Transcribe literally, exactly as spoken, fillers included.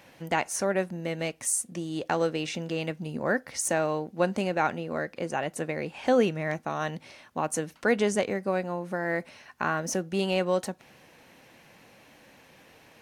that sort of mimics the elevation gain of New York. So one thing about New York is that it's a very hilly marathon, lots of bridges that you're going over. Um, so being able to